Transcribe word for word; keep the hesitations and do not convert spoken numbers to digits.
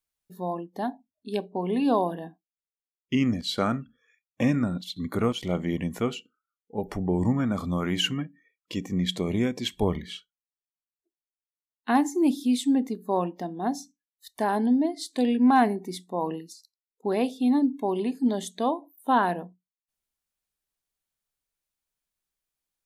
βόλτα για πολλή ώρα. Είναι σαν ένας μικρός λαβύρινθος όπου μπορούμε να γνωρίσουμε και την ιστορία της πόλης. Αν συνεχίσουμε τη βόλτα μας, φτάνουμε στο λιμάνι της πόλης, που έχει έναν πολύ γνωστό φάρο.